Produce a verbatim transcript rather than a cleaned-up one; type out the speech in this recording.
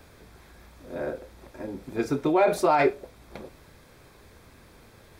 Uh, and visit the website.